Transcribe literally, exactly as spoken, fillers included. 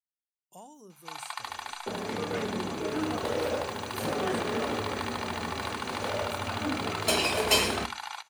All of those things.